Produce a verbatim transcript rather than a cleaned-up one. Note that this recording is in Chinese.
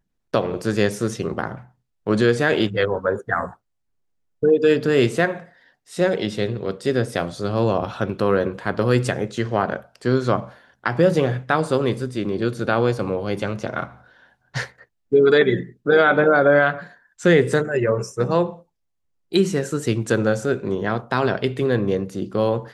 懂这些事情吧。我觉得像以前我们小，对对对，像像以前我记得小时候哦，很多人他都会讲一句话的，就是说啊，不要紧啊，到时候你自己你就知道为什么我会这样讲啊，对不对？你对吧？对吧？对吧？所以真的有时候一些事情真的是你要到了一定的年纪过后，